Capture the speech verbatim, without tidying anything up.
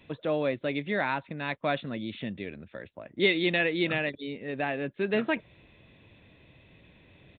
almost always like if you're asking that question, like you shouldn't do it in the first place. You, you know, you know what I mean? That it's there's like